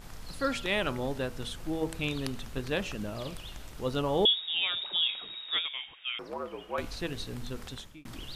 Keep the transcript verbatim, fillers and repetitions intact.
The first animal that the school came into possession of was an old one of the white citizens of Tuskegee.